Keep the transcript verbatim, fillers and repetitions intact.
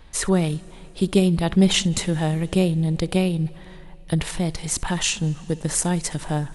sway, he gained admission to her again and again, and fed his passion with the sight of her.